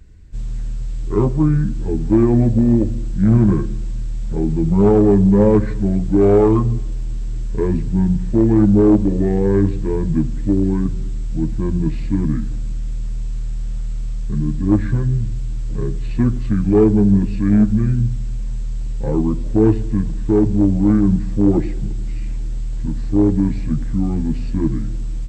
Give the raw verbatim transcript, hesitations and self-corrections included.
Every available unit of the Maryland National Guard has been fully mobilized and deployed within the city. In addition, at six eleven this evening, I requested federal reinforcements to further secure the city.